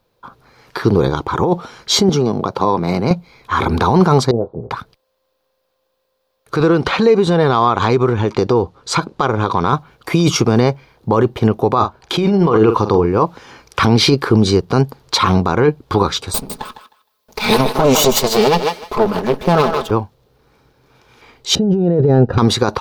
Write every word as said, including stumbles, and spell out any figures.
그 노래가 바로 신중현과 더맨의 아름다운 강산이었습니다. 그들은 텔레비전에 나와 라이브를 할 때도 삭발을 하거나 귀 주변에 머리핀을 꼽아 긴 머리를 걷어올려 당시 금지했던 장발을 부각시켰습니다. 대놓고 유신 체제의 불만을 표현한 거죠. 신중현에 대한 감시가